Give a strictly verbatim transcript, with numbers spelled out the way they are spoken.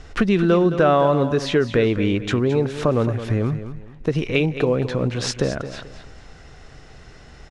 pretty low down on this here baby to ring in fun on him that he ain't going to understand.